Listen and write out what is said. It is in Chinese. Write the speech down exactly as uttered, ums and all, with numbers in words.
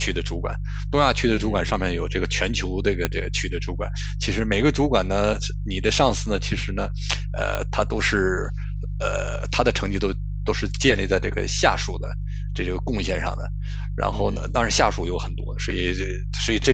区的主管，东亚区的主管上面有这个全球这个这个区的主管。其实每个主管呢，你的上司呢，其实呢，呃，他都是呃他的成绩都都是建立在这个下属的这个贡献上的。然后呢，当然下属有很多，所以所以这